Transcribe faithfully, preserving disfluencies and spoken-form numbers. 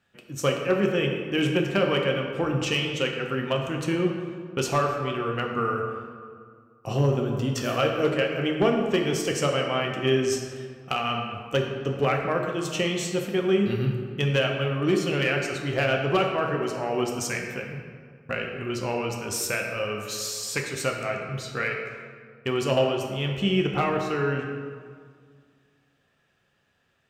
It's like everything, there's been kind of like an important change like every month or two, but it's hard for me to remember all of them in detail. I, okay, I mean, one thing that sticks out in my mind is um, like the black market has changed significantly mm-hmm. in that when we released early access, we had, the black market was always the same thing, right? It was always this set of six or seven items, right? It was always the E M P, the power surge,